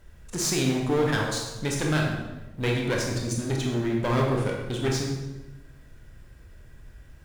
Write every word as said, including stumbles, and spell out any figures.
The scene in Gore House, Mister Mann, Lady Blessington's literary biographer, has written,